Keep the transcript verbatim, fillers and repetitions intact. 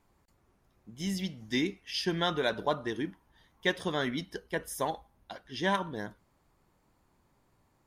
dix-huit D chemin de la Droite des Rupes, quatre-vingt-huit, quatre cents à Gérardmer